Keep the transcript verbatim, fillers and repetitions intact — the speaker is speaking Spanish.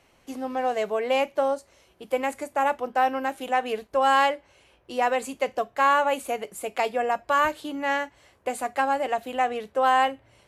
número de boletos y tenías que estar apuntado en una fila virtual y a ver si te tocaba y se, se cayó la página, te sacaba de la fila virtual,